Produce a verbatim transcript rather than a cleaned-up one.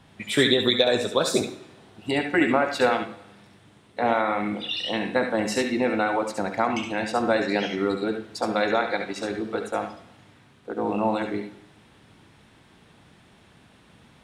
You treat every day as a blessing. Yeah, pretty much. Um, um, and that being said, you never know what's going to come. You know, some days are going to be real good, some days aren't going to be so good. But um, but all in all, every